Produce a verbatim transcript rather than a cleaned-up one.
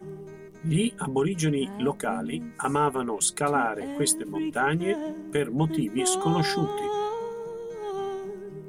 Gli aborigeni locali amavano scalare queste montagne per motivi sconosciuti.